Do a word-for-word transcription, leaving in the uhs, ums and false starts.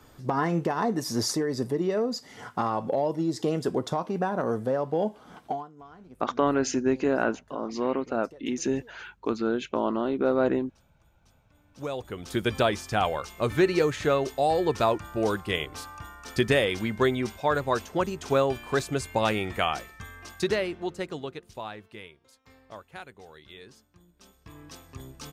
buying guide. This is a series of videos. Uh, all these games that we're talking about are available online. وقت آن رسیده که از آزار و تبعیض گزارش به آنهایی ببریم. Welcome to the Dice Tower, a video show all about board games. Today we bring you part of our twenty twelve Christmas buying guide. Today we'll take a look at five games. Our category is